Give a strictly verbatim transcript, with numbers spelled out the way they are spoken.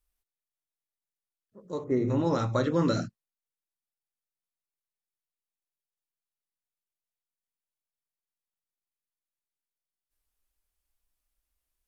Ok, vamos lá, pode mandar.